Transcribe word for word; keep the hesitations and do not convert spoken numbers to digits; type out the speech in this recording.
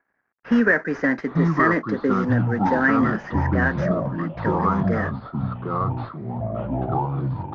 He represented the he Senate represented Division of Regina, Saskatchewan until his death.